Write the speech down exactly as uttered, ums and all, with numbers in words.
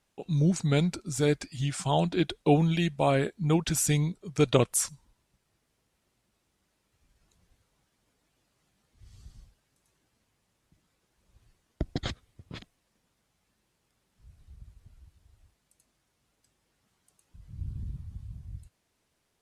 movement that he found it only by noticing the dots.